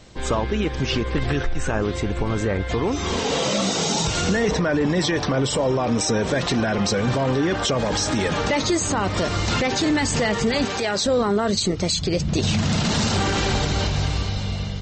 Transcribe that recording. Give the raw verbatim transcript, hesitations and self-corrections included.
otuz altı yetmiş yeddi qırx iki sayılı telefona zəng vurun. Nə etməli, necə etməli suallarınızı vəkillərimizə ünvanlayıb cavab istəyir. Vəkil saatı, vəkil məsləhətinə ehtiyacı olanlar üçün təşkil etdik.